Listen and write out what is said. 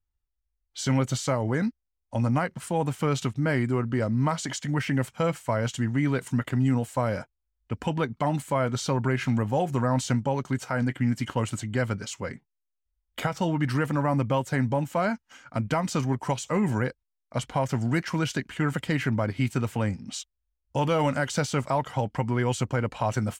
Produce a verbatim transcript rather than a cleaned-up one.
Similar to Samhain, on the night before the first of May, there would be a mass extinguishing of hearth fires to be relit from a communal fire. The public bonfire of the celebration revolved around, symbolically tying the community closer together this way. Cattle would be driven around the Beltane bonfire, and dancers would cross over it as part of ritualistic purification by the heat of the flames. Although an excess of alcohol probably also played a part in the